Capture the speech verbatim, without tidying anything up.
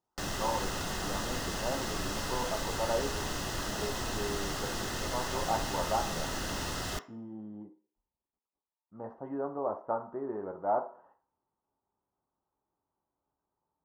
No, definitivamente, ¿sabes? Lo que yo me puedo acotar a eso es que pertenece mucho a Ashwagandha y me está ayudando bastante, de verdad.